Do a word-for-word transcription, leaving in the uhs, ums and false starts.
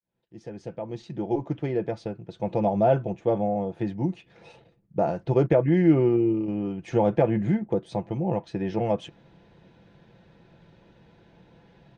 Et ça, ça permet aussi de recôtoyer la personne. Parce qu'en temps normal, bon, tu vois, avant euh, Facebook, bah, t'aurais perdu, euh, tu l'aurais perdu de vue, quoi, tout simplement, alors que c'est des gens absolument.